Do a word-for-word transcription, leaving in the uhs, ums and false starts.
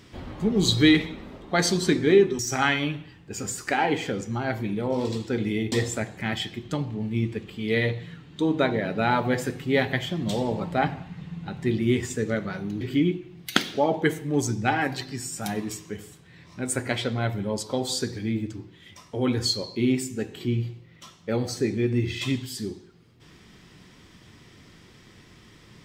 Vamos ver quais são os segredos que saem dessas caixas maravilhosas do ateliê, dessa caixa aqui tão bonita que é, toda agradável. Essa aqui é a caixa nova, tá? Ateliê Segoia Barulho. Aqui, qual a perfumosidade que sai desse perfume, dessa caixa maravilhosa, qual o segredo? Olha só, esse daqui é um segredo egípcio.